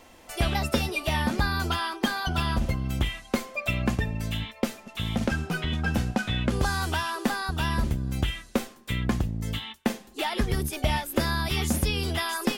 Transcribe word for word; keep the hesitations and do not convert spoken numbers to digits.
Днем рождения, мама, мама. Мама, мама. Я люблю тебя, знаешь, сильно.